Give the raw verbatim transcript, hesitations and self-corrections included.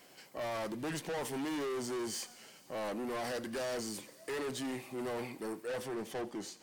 Uh, the biggest part for me is, is um, you know, I had the guys' energy, you know, their effort and focus